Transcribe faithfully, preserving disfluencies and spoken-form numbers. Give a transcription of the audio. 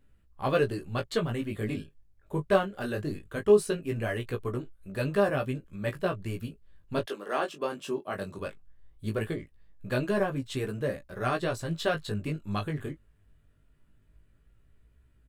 அவரது மற்ற மனைவிகளில் குட்டான் அல்லது கட்டோசன் என்று அழைக்கப்படும் கங்காராவின் மெஹ்தாப் தேவி மற்றும் ராஜ் பான்சோ அடங்குவர், இவர்கள் கங்காராவைச் சேர்ந்த ராஜா சன்சார் சந்தின் மகள்கள்.